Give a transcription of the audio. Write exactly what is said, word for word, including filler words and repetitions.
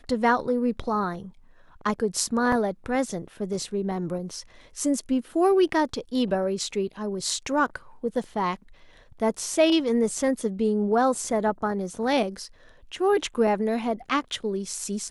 devoutly replying, "I could smile at present for this remembrance, since before we got to Ebury Street I was struck with the fact that, save in the sense of being well set up on his legs, George Grosvenor had actually ceased